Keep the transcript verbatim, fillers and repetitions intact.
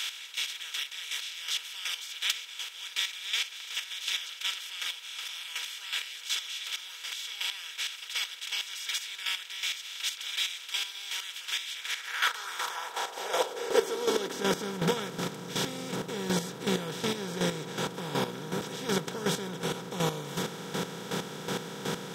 each and every day. If she has her finals today, one day today, that means she has another final uh, on Friday. And so she's been working so hard. I'm talking twelve to sixteen hour days, studying, going over information. And I believe that, you know, it's a little excessive, but she is, you know, she is a, um, she is a person of